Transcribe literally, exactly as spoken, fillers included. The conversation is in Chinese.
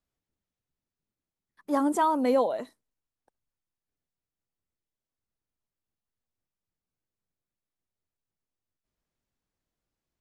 阳江的没有哎。